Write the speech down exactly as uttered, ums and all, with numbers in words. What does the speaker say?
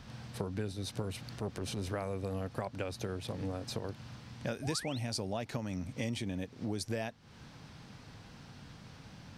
for business purposes rather than a crop duster or something of that sort. Now, this one has a Lycoming engine in it. Was that